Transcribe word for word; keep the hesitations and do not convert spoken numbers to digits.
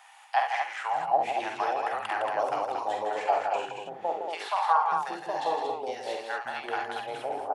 As usual, she invited her down without losing her shot. He saw her with it. Yes, he's her many times before.